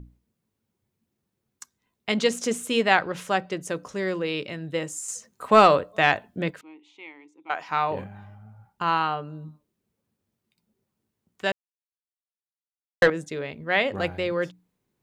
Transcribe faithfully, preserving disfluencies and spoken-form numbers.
And just to see that reflected so clearly in this quote that Mikva shares about how yeah. um, that was doing, right? right? Like they were